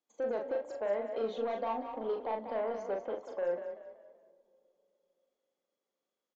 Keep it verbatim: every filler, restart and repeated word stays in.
C'est de Pittsburgh et joua donc pour les Panthers de Pittsburgh.